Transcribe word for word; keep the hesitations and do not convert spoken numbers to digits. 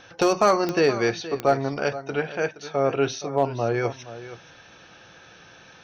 Dywedodd Alan Davies bod angen edrych eto ar y safonau wrth